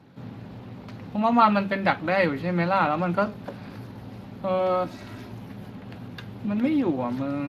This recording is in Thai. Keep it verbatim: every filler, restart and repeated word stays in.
เพราะเมื่อวานมันเป็นดักได้อยู่ใช่ไหมล่ะแล้วมันก็เออมันไม่อยู่อ่ะมึง